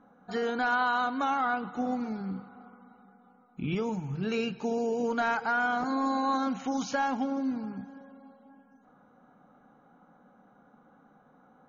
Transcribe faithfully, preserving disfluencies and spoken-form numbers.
ma'akum yuhlikuna anfusahum